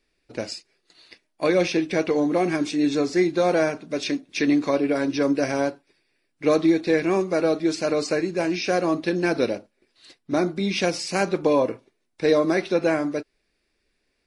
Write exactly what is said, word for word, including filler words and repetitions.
است. آیا شرکت عمران همچین اجازه‌ای دارد و چنین کاری را انجام دهد؟ رادیو تهران و رادیو سراسری در این شهر آنتن ندارد. من بیش از صد بار پیامک دادم و